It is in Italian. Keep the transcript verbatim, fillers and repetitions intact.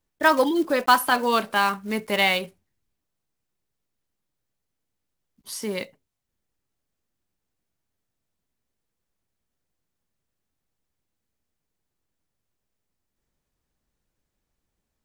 Però comunque pasta corta metterei. Sì.